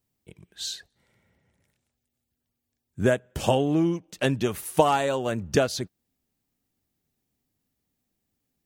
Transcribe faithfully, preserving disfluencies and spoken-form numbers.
that pollute and defile and desecrate